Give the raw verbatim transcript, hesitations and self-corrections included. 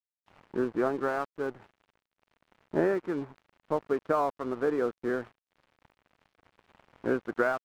Here's the ungrafted. And you can hopefully tell from the videos here. Here's the graft